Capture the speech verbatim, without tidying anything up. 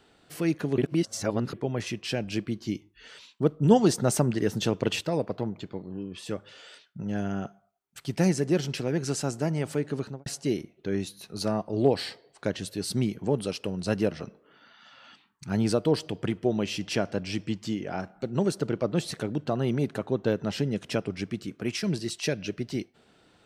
фейковых есть о помощи чат джи пи ти. Вот новость, на самом деле, я сначала прочитал, а потом, типа, все. В Китае задержан человек за создание фейковых новостей, то есть за ложь в качестве СМИ. Вот за что он задержан. А не за то, что при помощи чата джи пи ти. А новость-то преподносится, как будто она имеет какое-то отношение к чату джи пи ти. Причем здесь чат джи пи ти?